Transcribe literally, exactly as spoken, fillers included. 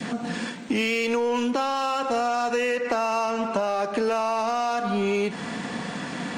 inundada de tanta claridad.